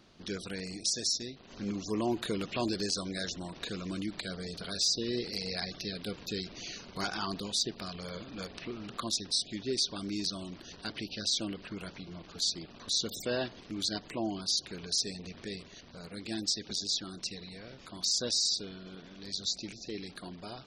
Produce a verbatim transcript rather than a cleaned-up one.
devrait cesser. Nous voulons que le plan de désengagement que le MONUC avait dressé et a été adopté ou endossé par le, le, le Conseil de sécurité soit mis en application le plus rapidement possible. Pour ce faire, nous appelons à ce que le C N D P euh, regagne ses positions antérieures, qu'on cesse euh, les hostilités et les combats